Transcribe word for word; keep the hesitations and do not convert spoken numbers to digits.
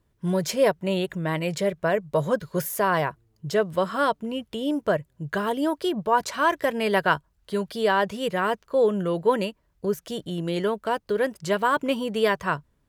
मुझे अपने एक मैनेजर पर बहुत गुस्सा आया जब वह अपनी टीम पर गालियों की बौछार करने लगा क्योंकि आधी रात को उन लोगों ने उसकी ईमेलों का तुरंत जवाब नहीं दिया था।